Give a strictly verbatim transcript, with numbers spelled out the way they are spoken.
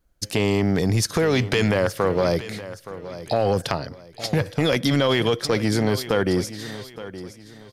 game, and he's clearly been there for like all of time. Like, even though he looks like he's in his thirties,